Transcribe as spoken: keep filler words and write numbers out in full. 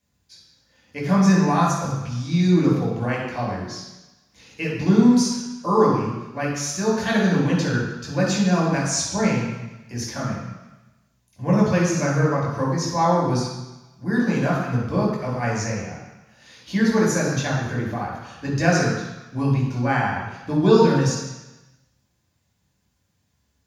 It comes in lots of beautiful bright colors. It blooms early, like still kind of in the winter, to let you know that spring is coming. One of the places I heard about the crocus flower was, weirdly enough, in the book of Isaiah. Here's what it says in chapter thirty-five. The desert will be glad. The wilderness